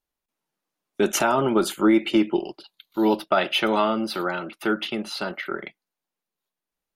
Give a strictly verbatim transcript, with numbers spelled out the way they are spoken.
The town was repeopled, ruled by Chauhans around thirteenth century.